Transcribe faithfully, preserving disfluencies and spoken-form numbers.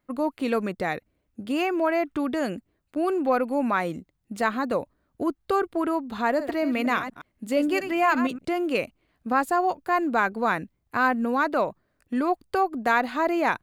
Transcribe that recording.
ᱵᱚᱨᱜᱚ kilometre (ᱜᱮᱢᱚᱬᱮ ᱴᱩᱰᱟᱹᱜ ᱯᱩᱱ ᱵᱚᱨᱜᱚ mile), ᱡᱟᱦᱟᱸ ᱫᱚ ᱩᱛᱛᱚᱨᱼᱯᱩᱨᱩᱵ ᱵᱷᱟᱨᱚᱛ ᱨᱮ ᱢᱮᱱᱟᱜ ᱡᱮᱜᱮᱫ ᱨᱮᱭᱟᱜ ᱢᱤᱫᱴᱟᱝ ᱜᱮ ᱵᱷᱟᱥᱟᱣᱚᱜ ᱠᱟᱱ ᱵᱟᱜᱽᱣᱟᱱ ᱟᱨ ᱱᱚᱣᱟ ᱫᱚ ᱞᱳᱠᱛᱚᱠ ᱫᱟᱨᱦᱟ ᱨᱮᱭᱟᱜ